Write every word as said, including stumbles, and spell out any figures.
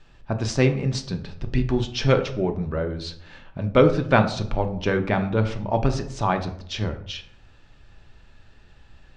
At the same instant the people's churchwarden rose, and both advanced upon Joe Gander from opposite sides of the church.